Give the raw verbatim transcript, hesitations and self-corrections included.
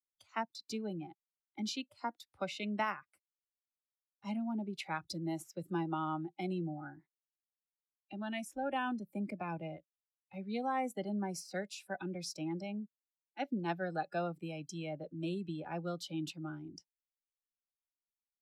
kept doing it, and she kept pushing back. I don't want to be trapped in this with my mom anymore. And when I slow down to think about it, I realize that in my search for understanding, I've never let go of the idea that maybe I will change her mind.